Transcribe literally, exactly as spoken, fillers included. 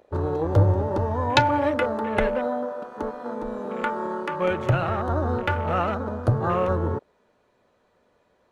बजा